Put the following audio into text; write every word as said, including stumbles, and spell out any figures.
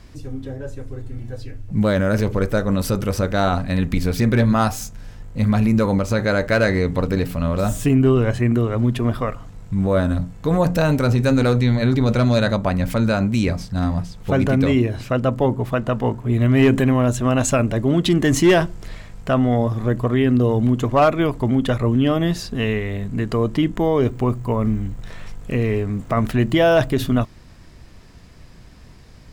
Muchas gracias por esta invitación. Bueno, gracias por estar con nosotros acá en el piso. Siempre es más, es más lindo conversar cara a cara que por teléfono, ¿verdad? Sin duda, sin duda, mucho mejor. Bueno, ¿cómo están transitando la última, el último tramo de la campaña? Faltan días nada más. Faltan poquitito. días, falta poco, falta poco. Y en el medio tenemos la Semana Santa. Con mucha intensidad estamos recorriendo muchos barrios, con muchas reuniones eh, de todo tipo, después con eh, panfleteadas, que es una